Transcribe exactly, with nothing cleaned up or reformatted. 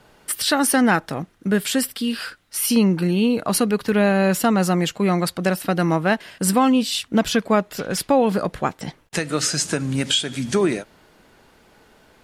Szanse na to, by wszystkich singli, osoby, które same zamieszkują gospodarstwa domowe, zwolnić na przykład z połowy opłaty. Tego system nie przewiduje.